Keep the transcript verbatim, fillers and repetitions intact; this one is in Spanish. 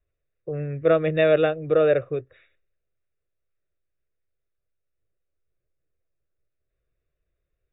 Un Promise Neverland Brotherhood.